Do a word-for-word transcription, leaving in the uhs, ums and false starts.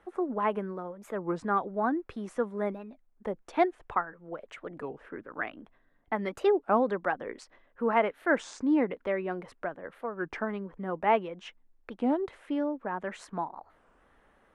full of wagon loads there was not one piece of linen, the tenth part of which would go through the ring. And the two elder brothers, who had at first sneered at their youngest brother for returning with no baggage, began to feel rather small.